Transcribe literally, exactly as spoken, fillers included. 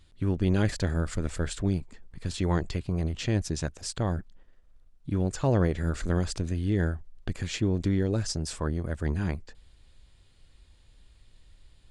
You will be nice to her for the first week, because you aren't taking any chances at the start. You will tolerate her for the rest of the year, because she will do your lessons for you every night.